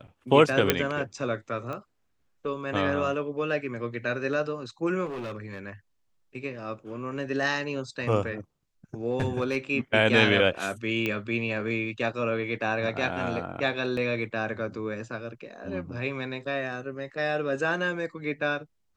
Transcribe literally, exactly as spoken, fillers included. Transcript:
Force guitar कभी नहीं बजाना किया। अच्छा लगता था। तो मैंने हाँ घर हाँ वालों को बोला कि मेरे को गिटार दिला दो, स्कूल में बोला भाई मैंने। ठीक है, अब उन्होंने दिलाया नहीं उस टाइम पे। हाँ। वो बोले कि ठीक है मैंने यार, भी अब भाई। अभी अभी नहीं, अभी क्या करोगे गिटार का, क्या कर ले, हाँ। क्या कर लेगा गिटार का तू, ऐसा करके। अरे हम्म, भाई मैंने कहा यार, मैं कहा यार बजाना है मेरे को गिटार।